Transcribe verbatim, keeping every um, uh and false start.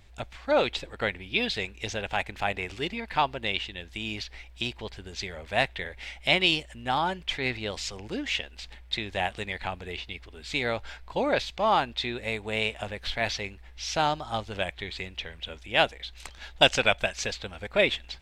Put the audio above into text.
approach that we're going to be using is that if I can find a linear combination of these equal to the zero vector, any non-trivial solutions to that linear combination equal to zero correspond to a way of expressing some of the vectors in terms of the others. Let's set up that system of equations.